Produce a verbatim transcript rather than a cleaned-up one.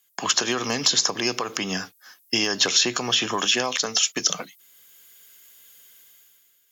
Posteriorment s'establí a Perpinyà i hi exercí com a cirurgià al centre hospitalari.